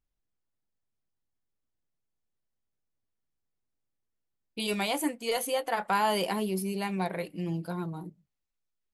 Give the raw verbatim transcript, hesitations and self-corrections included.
Que yo me haya sentido así atrapada de, ay, yo sí la embarré, nunca jamás.